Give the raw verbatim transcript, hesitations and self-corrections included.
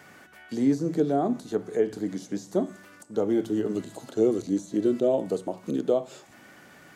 lesen gelernt. Ich habe ältere Geschwister. Und da habe ich natürlich immer geguckt, was liest ihr denn da und was macht denn ihr da?